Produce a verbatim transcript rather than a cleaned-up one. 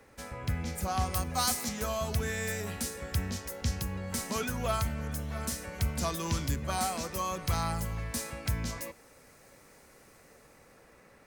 Ta la bá fi ọ́ wé Olúwa, ta ló lè bá ọ dọ́gba?